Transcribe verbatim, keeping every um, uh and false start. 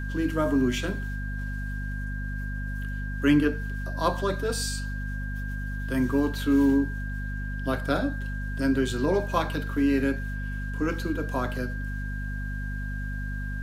complete revolution. Bring it up like this, then go through like that. Then there's a little pocket created, put it through the pocket,